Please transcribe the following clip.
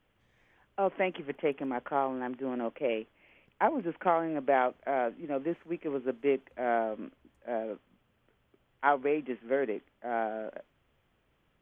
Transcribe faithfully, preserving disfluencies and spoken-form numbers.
Oh, thank you for taking my call, and I'm doing okay. I was just calling about, uh, you know, this week it was a big um, uh, outrageous verdict uh,